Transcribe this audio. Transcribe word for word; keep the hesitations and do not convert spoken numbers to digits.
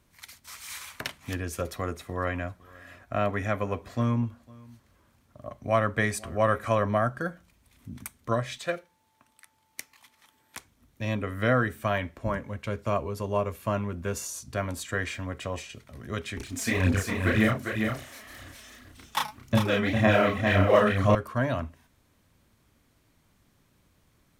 It is, that's what it's for right now. Uh, we have a La Plume uh, water-based watercolor marker, brush tip, and a very fine point, which I thought was a lot of fun with this demonstration, which I'll sh which you can see in a different video. video. And then we have a watercolor crayon.